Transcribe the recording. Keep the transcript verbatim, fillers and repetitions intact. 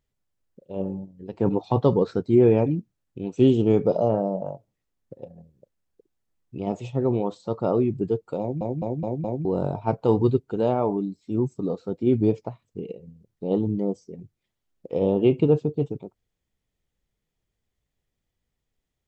آه، لكن محاطة بأساطير يعني. ومفيش غير بقى، يعني مفيش حاجة موثقة أوي بدقة يعني. وحتى وجود القلاع والسيوف في الأساطير بيفتح خيال الناس يعني. آه، غير كده فكرة إنك